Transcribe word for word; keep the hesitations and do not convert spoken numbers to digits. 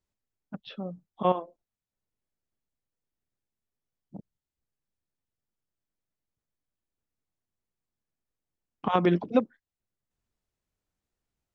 अच्छा। हाँ। हाँ बिल्कुल, मतलब